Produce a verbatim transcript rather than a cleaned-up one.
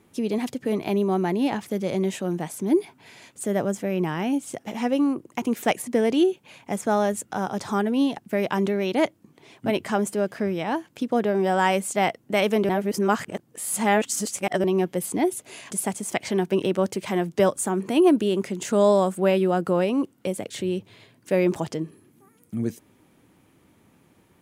We didn't have to put in any more money after the initial investment, so that was very nice. Having, I think, flexibility as well as uh, autonomy, very underrated when it comes to a career. People don't realize that they even doing a business. The satisfaction of being able to kind of build something and be in control of where you are going is actually very important. With